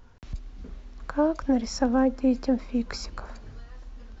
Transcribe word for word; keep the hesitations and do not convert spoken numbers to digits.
как нарисовать детям фиксиков